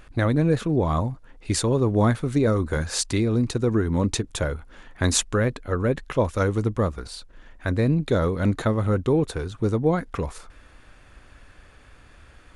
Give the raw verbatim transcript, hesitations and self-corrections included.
Now in a little while he saw the wife of the ogre steal into the room on tiptoe, and spread a red cloth over the brothers, and then go and cover her daughters with a white cloth.